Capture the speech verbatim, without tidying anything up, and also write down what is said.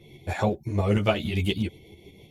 to help motivate you to get your